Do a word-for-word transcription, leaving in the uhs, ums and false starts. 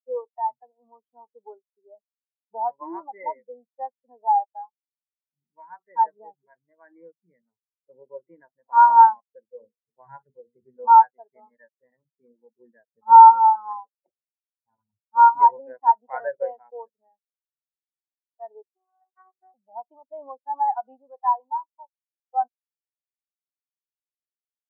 से होता है तब इमोशनल होके बोलती है। बहुत ही मतलब दिलचस्प नजारा था। वहाँ पे जब वो मरने वाली होती है ना तो वो बोलती है ना अपने पापा को माफ कर दो, वहाँ पे बोलती है कि लोग शादी नहीं रहते हैं कि वो भूल जाते हैं। हाँ हाँ हाँ शादी करते हैं कोर्ट में कर देते हैं। बहुत ही मतलब इमोशनल, मैं अभी भी बता रही हूँ ना आपको।